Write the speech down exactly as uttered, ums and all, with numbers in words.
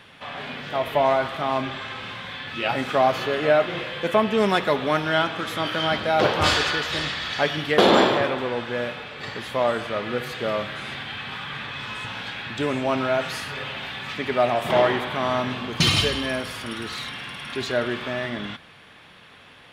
how far I've come yeah. in CrossFit. Yeah. If I'm doing like a one rep or something like that, a competition, I can get in my head a little bit as far as uh, lifts go. Doing one reps, think about how far you've come with your fitness and just just everything. And